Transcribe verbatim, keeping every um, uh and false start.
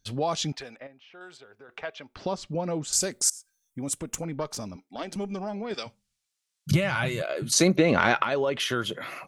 Washington and Scherzer. They're catching plus one oh six. You want to put twenty bucks on them. Line's moving the wrong way, though. Yeah, I, uh, same thing. I, I like Scherzer.